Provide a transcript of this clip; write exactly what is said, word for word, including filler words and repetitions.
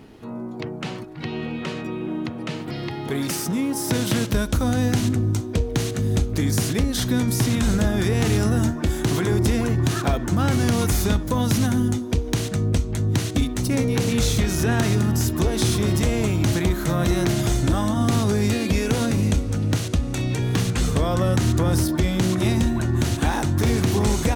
Приснится же такое, ты слишком сильно верила в людей. Обманываться поздно, и тени исчезают с площадей. Приходят новые герои, холод по спине от их булгар.